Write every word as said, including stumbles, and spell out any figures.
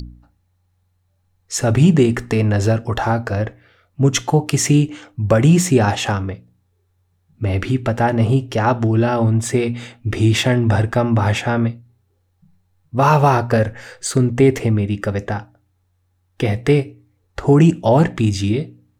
सभी देखते नजर उठाकर मुझको किसी बड़ी सी आशा में। मैं भी पता नहीं क्या बोला उनसे भीषण भरकम भाषा में। वाह वाह कर सुनते थे मेरी कविता, कहते थोड़ी और पीजिए